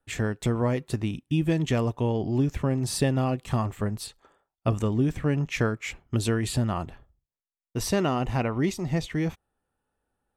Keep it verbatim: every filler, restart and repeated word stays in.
sure to write to the Evangelical Lutheran Synod Conference of the Lutheran Church, Missouri Synod. The Synod had a recent history of